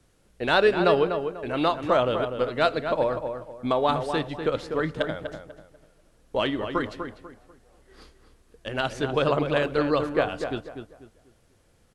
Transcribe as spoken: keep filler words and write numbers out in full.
And I didn't know it, and I'm not proud of it, but I got in the car, and my wife said, you cussed three times while you were preaching. And I said, well, I'm glad they're rough guys, because